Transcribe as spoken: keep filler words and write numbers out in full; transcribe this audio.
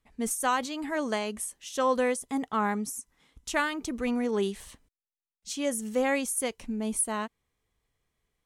massaging her legs, shoulders, and arms, trying to bring relief. She is very sick, Mesa.